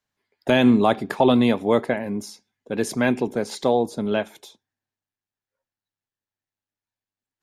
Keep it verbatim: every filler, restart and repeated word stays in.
Then, like a colony of worker ants, they dismantled their stalls and left.